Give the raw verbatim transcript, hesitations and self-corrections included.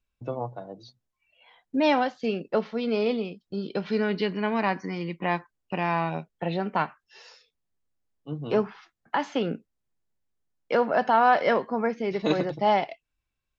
Muita vontade. Meu, assim, eu fui nele, e eu fui no Dia dos Namorados nele pra, pra, pra jantar. Eu, Uhum. assim, eu, eu tava, eu conversei depois até.